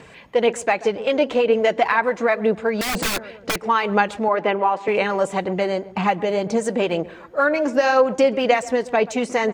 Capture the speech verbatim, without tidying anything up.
than expected, indicating that the average revenue per user declined much more than Wall Street analysts had been had been anticipating. Earnings, though, did beat estimates by two cents